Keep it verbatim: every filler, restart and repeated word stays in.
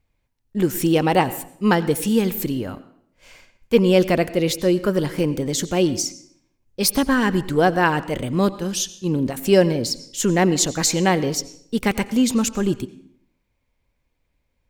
Lucía Maraz maldecía el frío. Tenía el carácter estoico de la gente de su país. Estaba habituada a terremotos, inundaciones, tsunamis ocasionales y cataclismos políticos.